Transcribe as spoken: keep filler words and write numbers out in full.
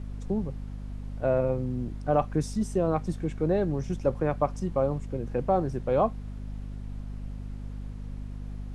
je trouve. Euh, alors que si c'est un artiste que je connais, bon, juste la première partie par exemple je connaîtrais pas, mais c'est pas grave.